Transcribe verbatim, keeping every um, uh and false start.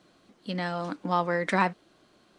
you know, while we're driving.